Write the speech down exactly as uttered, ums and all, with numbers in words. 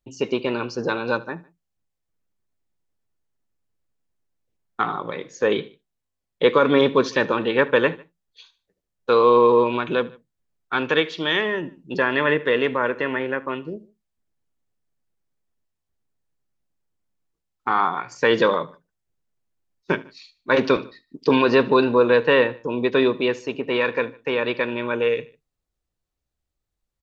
City के नाम से जाना जाता है। हाँ भाई सही। एक और मैं ही पूछ लेता हूँ, ठीक है पहले। तो मतलब अंतरिक्ष में जाने वाली पहली भारतीय महिला कौन थी? हाँ सही जवाब। भाई तुम तुम मुझे बोल बोल रहे थे, तुम भी तो यूपीएससी की तैयार कर तैयारी करने वाले।